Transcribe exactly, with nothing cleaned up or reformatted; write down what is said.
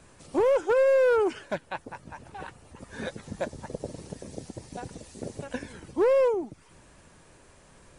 Woohoo! Woo!